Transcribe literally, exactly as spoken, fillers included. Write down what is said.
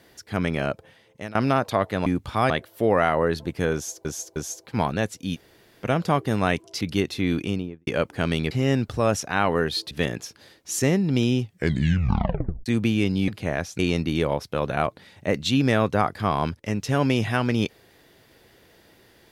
It's coming up. And I'm not talking like, pod, like four hours because, cause, cause, come on, that's easy. But I'm talking like to get to any of the upcoming ten plus hours to events. Send me an email, Subi and Ucast, A and D all spelled out, at gmail dot com and tell me how many